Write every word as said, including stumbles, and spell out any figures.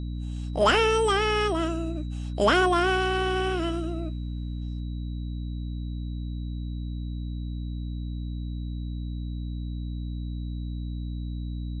La la la, la la.